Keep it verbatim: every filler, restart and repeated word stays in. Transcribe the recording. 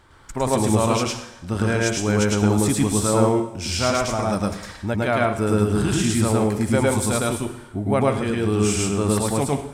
Próximas horas, de resto, esta é uma situação já esperada. Na carta de rescisão que tivemos acesso, o guarda-redes da seleção